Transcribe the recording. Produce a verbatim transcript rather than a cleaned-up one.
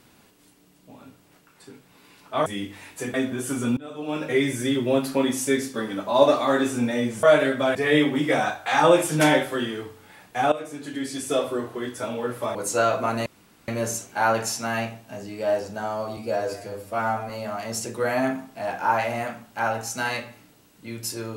One, two. All right, today this is another one, A Z one twenty-six, bringing all the artists in A Z. All right, everybody, today we got Alex Knight for you. Alex, introduce yourself real quick, tell them where to find you. What's up, my name is Alex Knight. As you guys know, you guys can find me on Instagram at I am Alex Knight, YouTube.